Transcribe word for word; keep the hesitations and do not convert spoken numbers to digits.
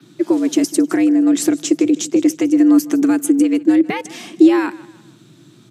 части Украины ноль сорок четыре четыреста девяносто двадцать девять ноль пять. Я